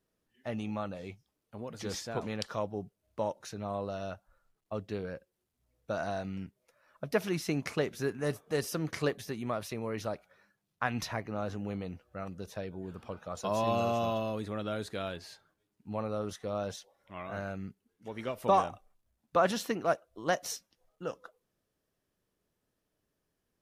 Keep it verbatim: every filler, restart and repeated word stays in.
any money. And what does Just he sell? Put me in a cardboard box and I'll uh, I'll do it. But um, I've definitely seen clips. There's there's some clips that you might have seen where he's like antagonising women around the table with the podcast. I've oh, seen those he's one of those guys. One of those guys. All right. Um, what have you got for but, me? But I just think, like, let's look.